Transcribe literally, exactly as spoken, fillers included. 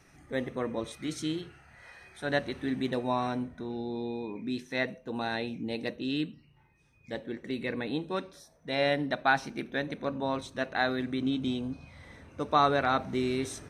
twenty-four volts D C, so that it will be the one to be fed to my negative. That will trigger my inputs. Then the positive twenty-four volts that I will be needing to power up this